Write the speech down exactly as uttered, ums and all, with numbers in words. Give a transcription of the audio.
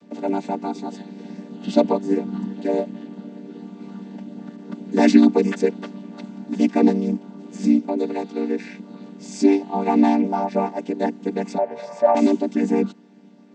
vraiment faire attention. Tout ça pour dire que la géopolitique, l'économie dit qu'on devrait être riche. Si on ramène l'argent à Québec, Québec sera riche. Si on ramène toutes les aides